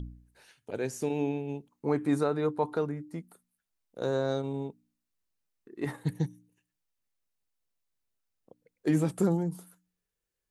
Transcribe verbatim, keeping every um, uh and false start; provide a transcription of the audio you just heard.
Parece um, um episódio apocalíptico. Ahm, exatamente.